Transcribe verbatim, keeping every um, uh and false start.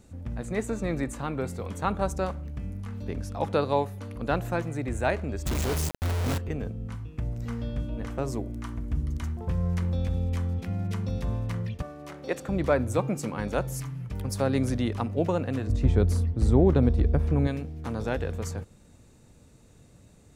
Als nächstes nehmen Sie Zahnbürste und Zahnpasta, legen es auch da drauf und dann falten Sie die Seiten des Tisches nach innen. In etwa so. Jetzt kommen die beiden Socken zum Einsatz. Und zwar legen Sie die am oberen Ende des T-Shirts so, damit die Öffnungen an der Seite etwas